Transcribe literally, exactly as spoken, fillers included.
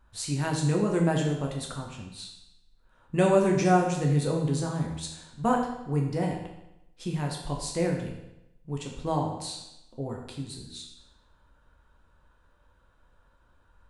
He has no other measure but his conscience, no other judge than his own desires, but when dead, he has posterity, which applauds or accuses.